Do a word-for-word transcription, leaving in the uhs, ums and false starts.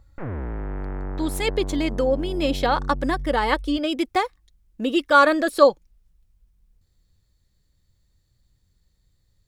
तुसें पिछले दो म्हीनें शा अपना कराया की नेईं दित्ता ऐ? मिगी कारण दस्सो।